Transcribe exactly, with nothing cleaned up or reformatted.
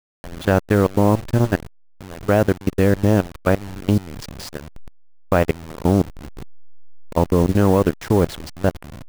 I was out there a long time, and I'd rather be there now fighting the aliens instead of fighting our own people, although no other choice was left me.